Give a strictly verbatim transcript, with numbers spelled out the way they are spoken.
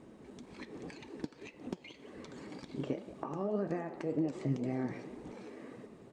Get all of that goodness in there.